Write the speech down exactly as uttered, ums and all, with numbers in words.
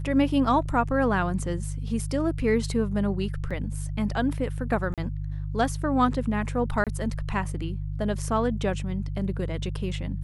After making all proper allowances, he still appears to have been a weak prince, and unfit for government, less for want of natural parts and capacity than of solid judgment and a good education.